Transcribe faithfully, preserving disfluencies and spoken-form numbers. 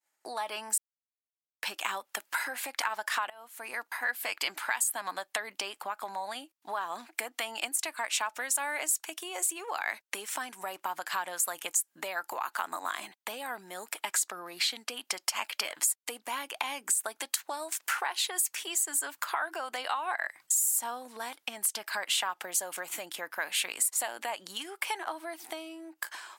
letting pick out the perfect avocado for your perfect impress them on the third date guacamole? Well, good thing Instacart shoppers are as picky as you are. They find ripe avocados like it's their guac on the line. They are milk expiration date detectives. They bag eggs like the twelve precious pieces of cargo they are. So let Instacart shoppers overthink your groceries so that you can overthink